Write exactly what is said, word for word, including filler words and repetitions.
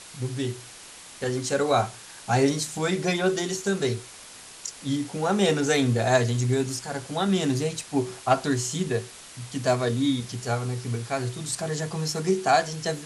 do B, que a gente era o A. Aí a gente foi e ganhou deles também. E com um a menos ainda. É, a gente ganhou dos caras com um a menos. E aí, tipo, a torcida que tava ali, que tava na arquibancada, tudo, os caras já começaram a gritar, a gente já